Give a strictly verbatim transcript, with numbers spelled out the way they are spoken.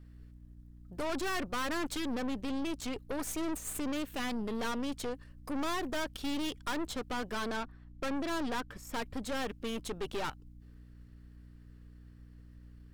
दो ज्हार बारां च नमीं दिल्ली च ओसियन सिनेफैन नलामी च कुमार दा खीरी अनछपा गाना पंदरां लक्ख सट्ठ ज्हार रपेंऽ च बिकेआ।